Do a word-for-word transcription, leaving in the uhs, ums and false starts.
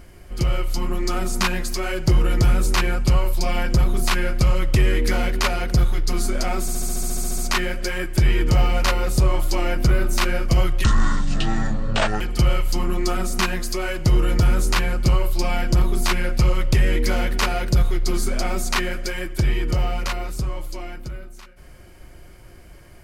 Твоя фура у нас next, твоей дуры нас нет. Оффлайн, нахуй свет, окей, как так, нахуй тусы ас. Этой три, два раз, оффлайн, ред свет, окей. Твоя фура у нас next, твоей дуры нас нет. Оффлайн, нахуй свет, окей, как так, нахуй тусы ас. Этой три, два раз, оффлайн, ред свет.